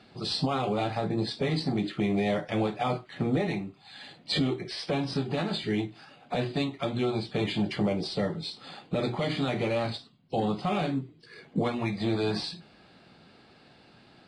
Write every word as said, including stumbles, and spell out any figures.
The smile without having a space in between there and without committing to expensive dentistry, I think I'm doing this patient a tremendous service. Now, the question I get asked all the time when we do this